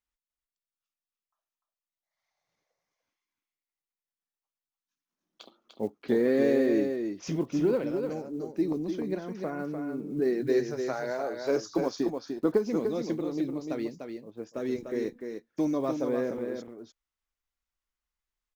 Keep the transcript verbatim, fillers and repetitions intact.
Okey. Sí, porque Sí, yo de porque yo verdad de no verdad no no te digo, no no te digo, soy no gran soy gran fan fan de de de esa de esa saga, o sea, saga, es o sea, como es si como si lo que lo decimos, que ¿no? decimos, Siempre ¿no? lo Siempre mismo, lo está mismo bien, está bien. o sea, está O sea, bien está bien que que tú no tú vas a no vas a ver ver